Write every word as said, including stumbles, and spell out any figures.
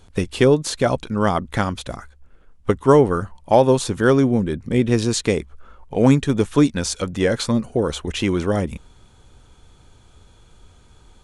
They killed, scalped, and robbed Comstock. But Grover, although severely wounded, made his escape, owing to the fleetness of the excellent horse which he was riding.